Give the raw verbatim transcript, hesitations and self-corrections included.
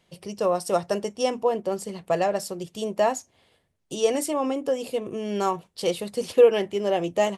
escrito hace bastante tiempo, entonces las palabras son distintas. Y en ese momento dije, "Mm, no, che, yo este libro no entiendo la mitad de